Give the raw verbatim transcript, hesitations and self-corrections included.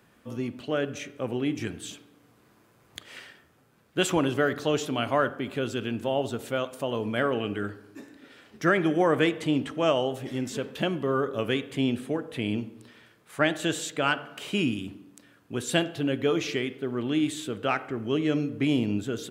The Pledge of Allegiance. This one is very close to my heart because it involves a fellow Marylander. During the War of eighteen twelve, in September of eighteen fourteen, Francis Scott Key was sent to negotiate the release of Doctor William Beanes,